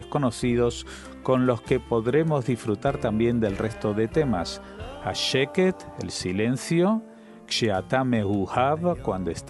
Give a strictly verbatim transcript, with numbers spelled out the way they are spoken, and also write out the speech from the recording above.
conocidos con los que podremos disfrutar también del resto de temas. Hasheket, el silencio, Ksheata Mehuhav, cuando está